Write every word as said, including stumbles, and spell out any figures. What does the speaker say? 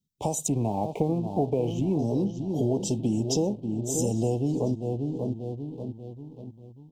Pastinaken, Auberginen, rote Beete, Sellerie und